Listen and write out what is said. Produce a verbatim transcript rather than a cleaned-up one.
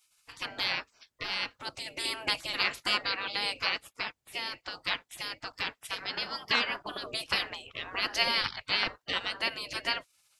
এখানে প্রতিদিন দেখে রাস্তায় বেরোলে গাছ কাটছে তো কাটছে তো কাটছে মানে এবং কারো কোনো বিচার নেই। আমরা যা আমাদের নিজেদের